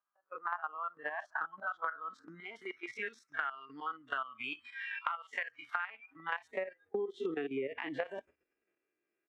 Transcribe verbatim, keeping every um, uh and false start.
tornar a Londres amb un dels guardons més difícils del món del vi, el Certified Master Tour Sommelier. Ens has de